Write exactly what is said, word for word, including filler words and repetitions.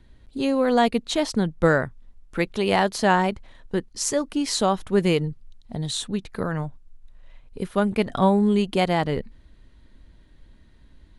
You were like a chestnut burr, prickly outside, but silky soft within, and a sweet kernel. If one can only get at it.